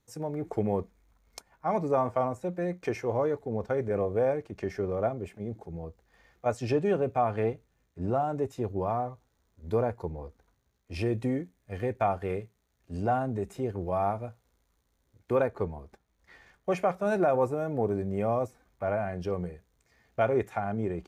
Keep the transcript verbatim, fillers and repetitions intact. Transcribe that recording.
ما میگیم کمد. اما تو زبان فرانسه به کشوها یا کمدهای دراور که کشو دارن بهش میگیم کمد. پس j'ai dû réparer l'un des tiroirs de la commode. J'ai dû réparer l'un des tiroirs de la commode. خوشبختانه لوازم مورد نیاز برای انجام برای تعمیر